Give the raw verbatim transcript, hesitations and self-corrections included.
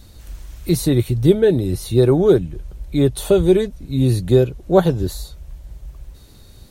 Isellek-d iman-is, yerwel, yeṭṭef abrid, yezger weḥd-s.